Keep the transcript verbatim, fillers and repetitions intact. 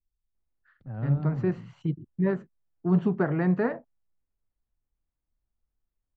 Ah, Entonces, si tienes un super lente,